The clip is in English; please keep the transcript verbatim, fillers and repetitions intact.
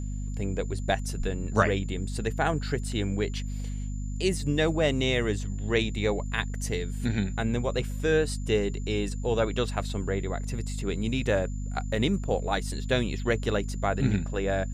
something that was better than right. radium. So they found tritium, which is nowhere near as radioactive. Mm-hmm. And then what they first did is, although it does have some radioactivity to it, and you need a an import license, don't you? It's regulated by the mm-hmm. Nuclear